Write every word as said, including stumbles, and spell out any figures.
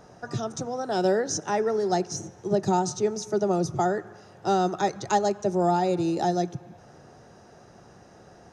More comfortable than others. I really liked the costumes for the most part. Um, I, I liked the variety. I liked